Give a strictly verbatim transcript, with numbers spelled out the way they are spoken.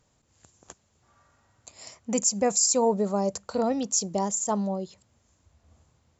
да тебя все убивает кроме тебя самой